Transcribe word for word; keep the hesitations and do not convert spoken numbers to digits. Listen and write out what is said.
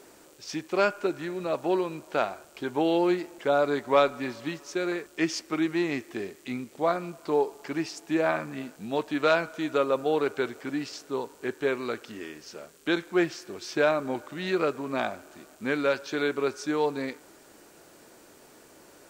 Si tratta di una volontà che voi, care guardie svizzere, esprimete in quanto cristiani motivati dall'amore per Cristo e per la Chiesa. Per questo siamo qui radunati nella celebrazione